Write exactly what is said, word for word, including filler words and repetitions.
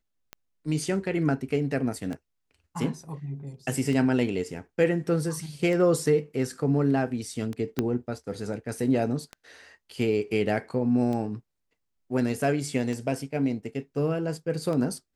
Misión Carismática Internacional, Ah, ¿sí? s- ok, ok, Así sí. se llama la iglesia. Pero entonces Ok. G doce es como la visión que tuvo el pastor César Castellanos, que era como, bueno, esa visión es básicamente que todas las personas